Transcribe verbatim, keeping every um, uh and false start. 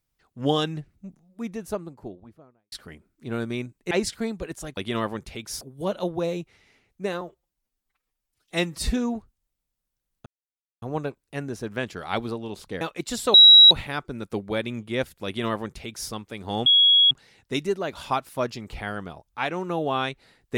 One, we did something cool. We found ice cream. You know what I mean? It's ice cream, but it's like, like, you know, everyone takes what away? Now, and two, I want to end this adventure. I was a little scared. Now, it just so happened that the wedding gift, like, you know, everyone takes something home. They did, like, hot fudge and caramel. I don't know why. They